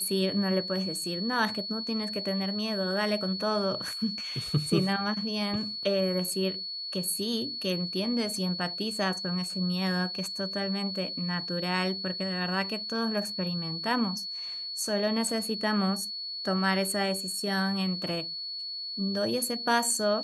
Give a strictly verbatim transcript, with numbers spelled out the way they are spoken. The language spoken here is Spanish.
Sí, no le puedes decir, no, es que no tienes que tener miedo, dale con todo, sino más bien eh, decir que sí, que entiendes y empatizas con ese miedo, que es totalmente natural, porque de verdad que todos lo experimentamos. Solo necesitamos tomar esa decisión entre doy ese paso